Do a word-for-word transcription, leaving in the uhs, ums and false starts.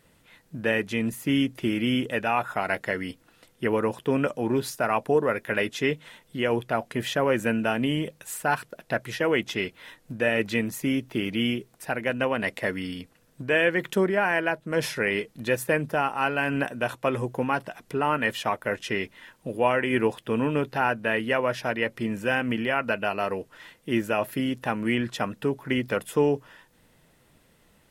د جنسي تیری ادعا خاره کوي. یو روغتون وروسته راپور ورکړی چې یو توقیف شوی زندانی سخت ټپي شوی چې د جنسي تیری څرګندونه کوي. د وکټوريا ایالت مشرې جسنتا آلن د خپل حکومت پلان افشا کړ چې غواړي روغتونونو ته د یو اعشاریه پنځه میلیارډ ډالرو اضافي تمویل چمتو کړي ترڅو